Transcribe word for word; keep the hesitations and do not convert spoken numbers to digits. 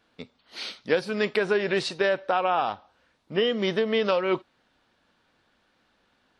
예수님께서 이르시되 딸아 네 믿음이 너를